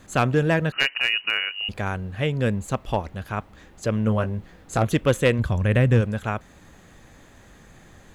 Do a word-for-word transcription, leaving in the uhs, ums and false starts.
สามเดือนแรกนะครับมีการให้เงินซัพพอร์ตนะครับจำนวน สามสิบเปอร์เซ็นต์ ของรายได้เดิมนะครับ